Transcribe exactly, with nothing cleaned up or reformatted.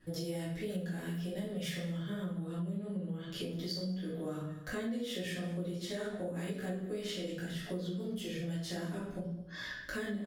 erangi ya pinka kiine amaisho mahango hamwe n'omunwa kimukiza omutwe gwawe kandi ekishashaguri kyako ahi karikwesyeka kikozirwe omu kijuma kya apple kandi